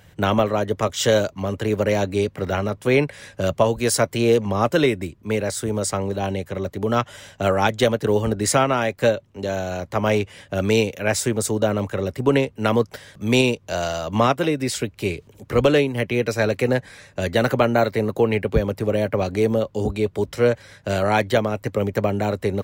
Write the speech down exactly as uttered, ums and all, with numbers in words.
නාමල් රාජපක්ෂ මන්ත්‍රීවරයාගේ ප්‍රධානත්වයෙන් පහුගිය සතියේ මාතලේදී මේ රැස්වීම සංවිධානය කරලා තිබුණා. රාජ්‍ය ඇමති රෝහණ දිසානායක තමයි මේ රැස්වීම සූදානම් කරලා තිබුණේ. නමුත් මේ මාතලේ දිස්ත්‍රික්කයේ ප්‍රබලයින් හැටියට සැලකෙන ජනක බණ්ඩාර තෙන්නකෝන් හිටපු ඇමතිවරයාට වගේම ඔහුගේ පුත්‍ර රාජ්‍ය අමාත්‍ය ප්‍රමිත බණ්ඩාර තෙන්නකෝන්